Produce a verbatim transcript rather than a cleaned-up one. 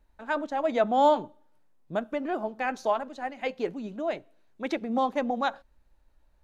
ห้ามผู้ชายว่าอย่ามองมันเป็นเรื่องของการสอนให้ผู้ชายนี่ให้เกียรติผู้หญิงด้วยไม่ใช่ไปมองแค่มุมว่า